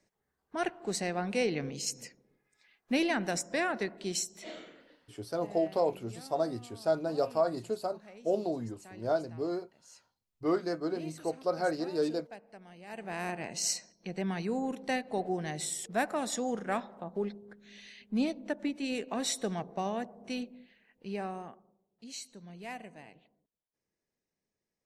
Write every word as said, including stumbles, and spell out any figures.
Markuse evangeeliumist, neljandast peatükist. Sen o koltuğa oturuyorsun, sana geçiyor. Senden yatağa geçiyor, sen onunla uyuyorsun. Yani böyle böyle böyle mikroplar her yere yayılabilir. Järve ääres ja tema juurde kogunes väga suur rahva hulk, nii et ta pidi astuma paati ja istuma järvel.